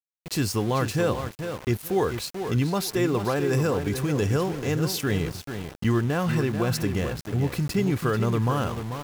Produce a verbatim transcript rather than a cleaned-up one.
reaches the large hill. It forks, and you must stay to the right of the hill between the hill and the stream. You are now headed west again and will continue for another mile.